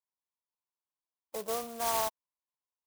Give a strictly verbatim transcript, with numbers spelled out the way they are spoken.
どんな